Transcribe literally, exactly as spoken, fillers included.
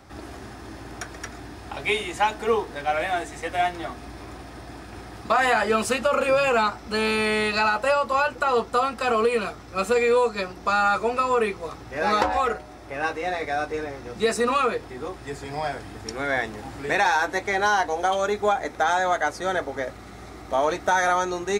Aquí Gisán Cruz, de Carolina, diecisiete años. Vaya, Johncito Rivera, de Galateo Toalta, adoptado en Carolina. No se equivoquen, para Conga Boricua. Con amor. ¿Qué edad tiene? ¿Qué edad tiene? diecinueve. ¿Y tú? diecinueve. diecinueve años. Mira, antes que nada, Conga Boricua estaba de vacaciones porque Paoli estaba grabando un disco.